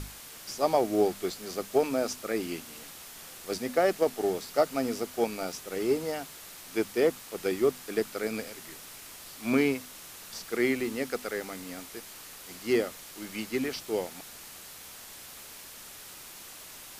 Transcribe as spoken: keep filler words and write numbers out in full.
самовол, то есть незаконное строение. Возникает вопрос, как на незаконное строение ДТЭК подает электроэнергию. Мы вскрыли некоторые моменты, где увидели, что